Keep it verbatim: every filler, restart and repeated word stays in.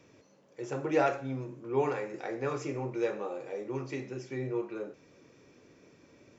if somebody ask me loan I I never say no to them lah I don't say just say no to them